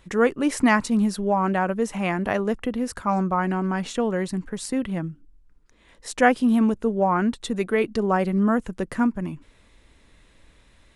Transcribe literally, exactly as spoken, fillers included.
Adroitly snatching his wand out of his hand, I lifted his columbine on my shoulders and pursued him, striking him with the wand to the great delight and mirth of the company.